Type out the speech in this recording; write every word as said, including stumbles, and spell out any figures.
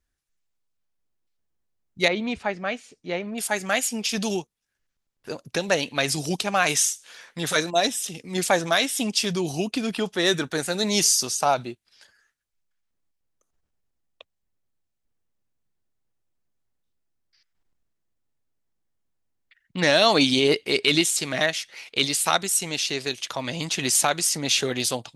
E aí me faz mais, e aí me faz mais sentido t- também, mas o Hulk é mais. Me faz mais, me faz mais sentido o Hulk do que o Pedro, pensando nisso, sabe? Não, e e- e- ele se mexe, ele sabe se mexer verticalmente, ele sabe se mexer horizontalmente.